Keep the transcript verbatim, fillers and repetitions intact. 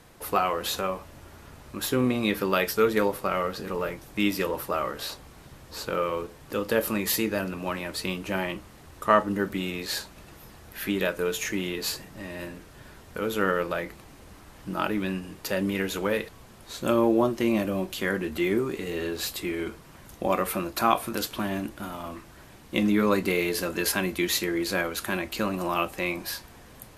flowers. So I'm assuming if it likes those yellow flowers, it'll like these yellow flowers. So they'll definitely see that in the morning. I'm seeing giant carpenter bees feed at those trees, and those are like not even ten meters away. So one thing I don't care to do is to water from the top for this plant. Um, in the early days of this honeydew series, I was kind of killing a lot of things